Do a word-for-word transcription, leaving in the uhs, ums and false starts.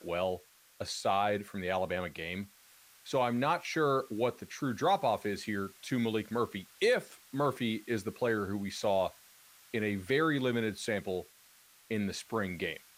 well, aside from the Alabama game. So I'm not sure what the true drop-off is here to Maalik Murphy, if Murphy is the player who we saw in a very limited sample in the spring game.